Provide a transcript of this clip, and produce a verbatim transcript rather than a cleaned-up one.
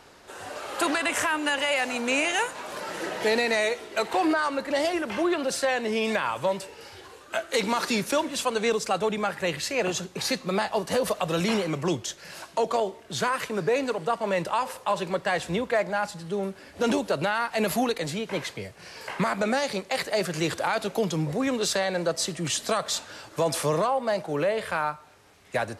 Toen ben ik gaan uh, reanimeren. Nee, nee, nee. Er komt namelijk een hele boeiende scène hierna. Want uh, ik mag die filmpjes van De Wereld Slaat Door, die mag ik regisseren. Dus ik zit bij mij altijd heel veel adrenaline in mijn bloed. Ook al zaag je mijn been er op dat moment af, als ik Matthijs van Nieuwkerk na zit te doen, dan doe ik dat na en dan voel ik en zie ik niks meer. Maar bij mij ging echt even het licht uit. Er komt een boeiende scène en dat ziet u straks. Want vooral mijn collega, ja, de